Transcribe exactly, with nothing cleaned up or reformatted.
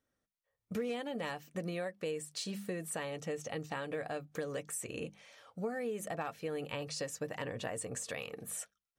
Brianna Neff, the New York-based chief food scientist and founder of Brelixi, worries about feeling anxious with energizing strains.